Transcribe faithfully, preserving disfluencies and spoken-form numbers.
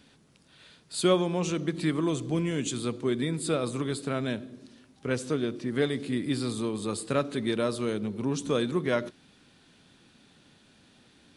Sve ovo može biti vrlo zbunjujuće za pojedinca, a s druge strane predstavljati veliki izazov za strategije razvoja jednog društva i druge aktivnosti.